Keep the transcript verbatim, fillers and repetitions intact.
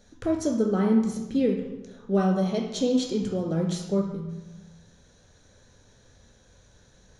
Parts of the lion disappeared, while the head changed into a large scorpion.